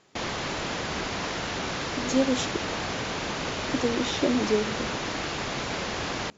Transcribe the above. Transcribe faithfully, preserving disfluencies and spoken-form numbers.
Девушки — это еще надежда.